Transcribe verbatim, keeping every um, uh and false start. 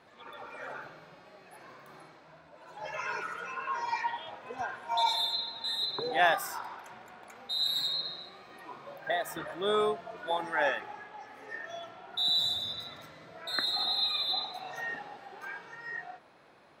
Yes. Pass of blue, one red.